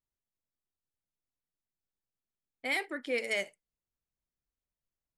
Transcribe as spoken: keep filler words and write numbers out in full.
É, porque é,